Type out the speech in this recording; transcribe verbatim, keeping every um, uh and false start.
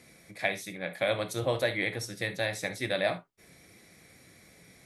开心的，可能我们之后再约一个时间再详细的聊。